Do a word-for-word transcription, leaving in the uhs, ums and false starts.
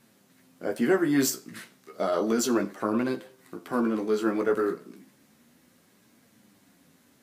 Uh, if you've ever used uh, alizarin permanent, or permanent alizarin, whatever